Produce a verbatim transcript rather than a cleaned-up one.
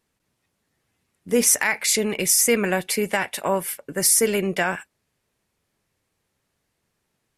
This action is similar to that of the cylinder.